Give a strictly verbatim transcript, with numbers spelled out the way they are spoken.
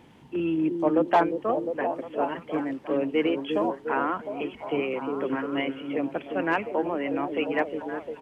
y por lo tanto las personas tienen todo el derecho a este, tomar una decisión personal como de no seguir